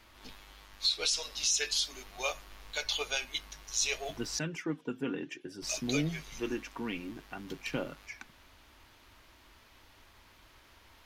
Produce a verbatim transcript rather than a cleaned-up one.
soixante-dix-sept sous le bois, quatre-vingt-huit zéro. The center of the village is a small village green and the church.